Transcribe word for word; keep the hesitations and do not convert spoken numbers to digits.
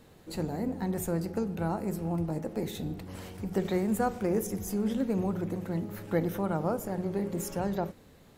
line and a surgical bra is worn by the patient. If the drains are placed, it's usually removed within twenty-four hours and will be discharged after